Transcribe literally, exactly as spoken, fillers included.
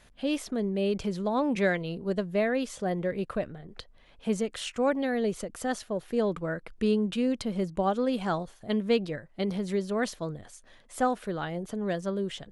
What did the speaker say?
Haseman made his long journey with a very slender equipment, his extraordinarily successful fieldwork being due to his bodily health and vigor and his resourcefulness, self-reliance, and resolution.